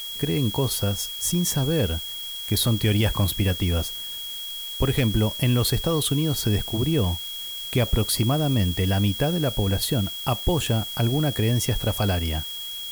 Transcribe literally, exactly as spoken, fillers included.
creen cosas sin saber que son teorías conspirativas. Por ejemplo, en los Estados Unidos se descubrió que aproximadamente la mitad de la población apoya alguna creencia estrafalaria.